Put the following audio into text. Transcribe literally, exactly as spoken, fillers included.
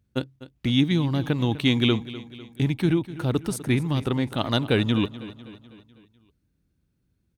TV. ഓണാക്കാൻ നോക്കിയെങ്കിലും എനിക്കൊരു കറുത്ത screen മാത്രമേ കാണാൻ കഴിഞ്ഞുള്ളൂ.